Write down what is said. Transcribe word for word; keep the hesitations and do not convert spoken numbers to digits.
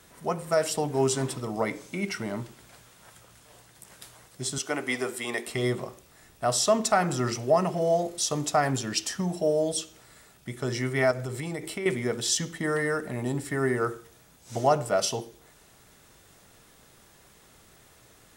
What vessel goes into the right atrium? This is going to be the vena cava. Now sometimes there's one hole, sometimes there's two holes, because you have the vena cava, you have a superior and an inferior blood vessel.